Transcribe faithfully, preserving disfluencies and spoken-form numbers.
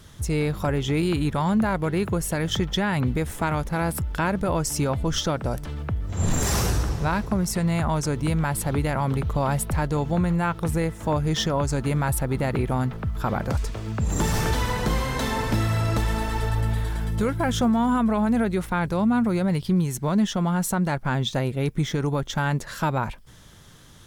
خارجه ایران درباره گسترش جنگ به فراتر از غرب آسیا هشدار داد. و کمیسیون آزادی مذهبی در آمریکا از تداوم نقض فاحش آزادی مذهبی در ایران خبر داد. درود بر شما همراهان رادیو فردا، من رویا ملکی میزبان شما هستم در پنج دقیقه پیش رو با چند خبر.